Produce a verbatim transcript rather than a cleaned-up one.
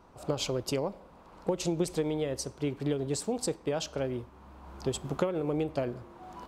нашего тела. Очень быстро меняется при определенных дисфункциях pH крови, то есть буквально моментально.